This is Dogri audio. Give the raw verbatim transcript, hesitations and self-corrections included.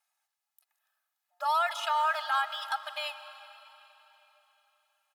दौड़ शौड़ लानी अपने